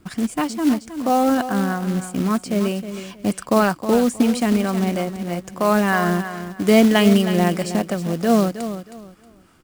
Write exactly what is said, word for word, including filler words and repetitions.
מכניסה שם את כל המשימות שלי, את כל הקורסים שאני לומדת, ואת כל הדדליינים להגשת עבודות.